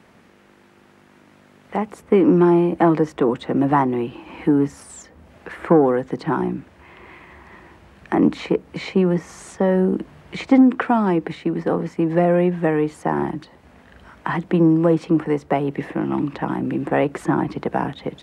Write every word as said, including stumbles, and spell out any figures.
That's the, my eldest daughter, Mavanui, who was four at the time. And she, she was so, she didn't cry, but she was obviously very, very sad. I had been waiting for this baby for a long time, been very excited about it.